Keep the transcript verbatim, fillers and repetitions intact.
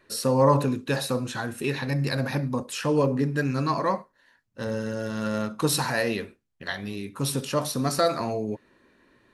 الثورات اللي بتحصل، مش عارف ايه الحاجات دي. انا بحب اتشوق جدا ان انا اقرا آه، قصة حقيقية، يعني قصة شخص مثلا او